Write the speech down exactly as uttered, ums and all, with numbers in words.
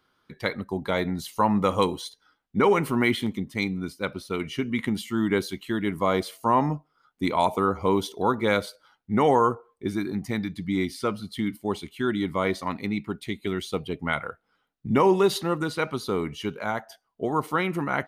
technical guidance from the host. No information contained in this episode should be construed as security advice from the author, host, or guest, nor is it intended to be a substitute for security advice on any particular subject matter. No listener of this episode should act or refrain from acting